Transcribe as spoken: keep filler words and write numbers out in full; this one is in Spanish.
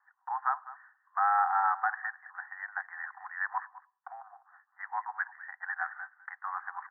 esposa, va a aparecer en una serie en la que descubriremos cómo llegó a convertirse en el asna que todos hemos